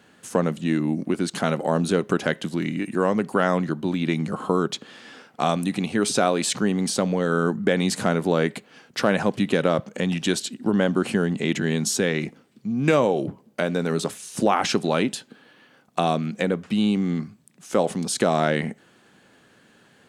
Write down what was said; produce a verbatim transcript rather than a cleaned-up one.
in front of you with his kind of arms out protectively. You're on the ground, you're bleeding, you're hurt. Um, you can hear Sally screaming somewhere. Benny's kind of like trying to help you get up, and you just remember hearing Adrian say, "No!" And then there was a flash of light, um, and a beam fell from the sky.